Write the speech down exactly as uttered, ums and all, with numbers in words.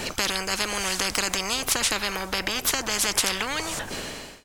pe rând. Avem unul de grădiniță și avem o bebiță de zece luni.